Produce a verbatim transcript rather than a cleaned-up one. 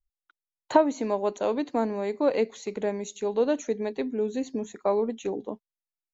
თავისი მოღვაწეობით მან მოიგო ექვსი გრემის ჯილდო და ჩვიდმეტი ბლუზის მუსიკალური ჯილდო.